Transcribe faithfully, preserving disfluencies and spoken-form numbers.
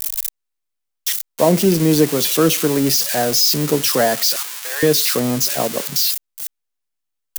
Funky's music was first released as single tracks on various trance albums.